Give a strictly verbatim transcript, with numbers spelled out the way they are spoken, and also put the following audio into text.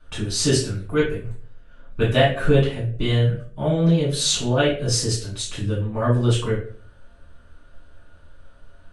to assist in the gripping, but that could have been only of slight assistance to the marvelous grip